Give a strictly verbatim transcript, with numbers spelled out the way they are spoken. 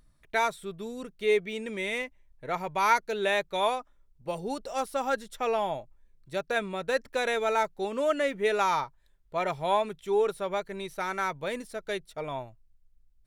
एक टा सुदूर केबिनमे रहबाक लए कऽ बहुत असहज छलहुँ जतय मदति करयवला कोनो नहि भेलाह पर हम चोर सभक निशाना बनि सकैत छलहुँ।